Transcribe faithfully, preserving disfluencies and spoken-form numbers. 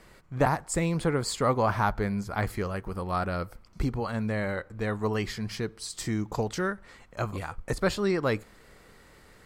that same sort of struggle happens, I feel like, with a lot of people and their their relationships to culture, of, yeah. especially like